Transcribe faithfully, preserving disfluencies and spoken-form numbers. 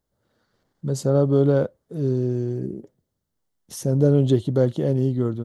Mesela böyle e, senden önceki belki en iyi gördüğün